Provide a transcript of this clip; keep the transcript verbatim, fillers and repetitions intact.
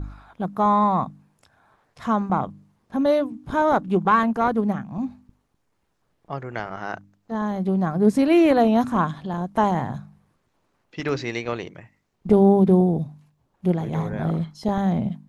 แล้วก็ทำแบบถ้าไม่ถ้าแบบอยู่บ้านก็ดูหนังอ๋อดูหนังอะฮะใช่ดูหนังดูซีรีส์อะไรเงี้ยค่ะแล้วแต่พี่ดูซีรีส์เกาหลีไหมดูดูดูหลายออุ้ยดูย่างเลยเลยเหรอใช่